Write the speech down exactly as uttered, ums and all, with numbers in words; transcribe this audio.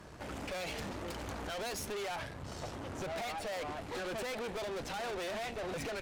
Okay, now that's the uh, the pet tag. Now the tag we've got on the tail there is going to